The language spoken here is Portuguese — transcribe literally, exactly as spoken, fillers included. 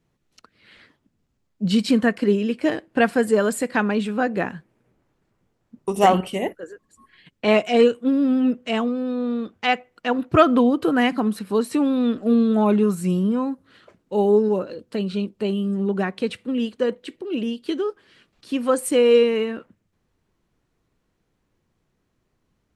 de tinta acrílica para fazer ela secar mais devagar. Usar o Tem quê? é, é um é um é, é um produto, né? Como se fosse um, um óleozinho ou tem gente, tem lugar que é tipo um líquido, é tipo um líquido que você